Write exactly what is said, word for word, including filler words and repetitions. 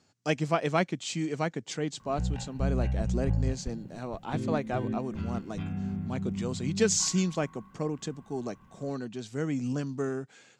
like if I if I could choose if I could trade spots with somebody like athleticness, and how I feel like I, w- I would want like Michael Joseph. He just seems like a prototypical like corner, just very limber,